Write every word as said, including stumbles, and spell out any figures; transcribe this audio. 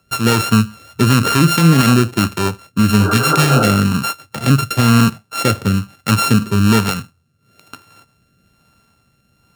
population is increasing the number of people using digital environments for entertainment, shopping, and simply living.